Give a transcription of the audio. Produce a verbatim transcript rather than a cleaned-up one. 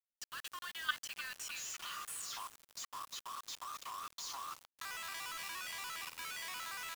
Which one would you like to go to next?